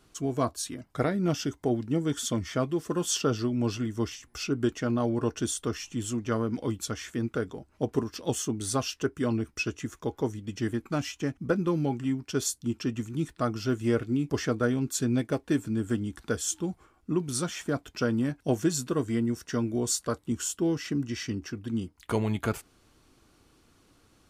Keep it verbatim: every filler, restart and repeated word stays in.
Słowację. Kraj naszych południowych sąsiadów rozszerzył możliwość przybycia na uroczystości z udziałem Ojca Świętego. Oprócz osób zaszczepionych przeciwko COVID dziewiętnaście będą mogli uczestniczyć w nich także wierni posiadający negatywny wynik testu lub zaświadczenie o wyzdrowieniu w ciągu ostatnich stu osiemdziesięciu dni. Komunikat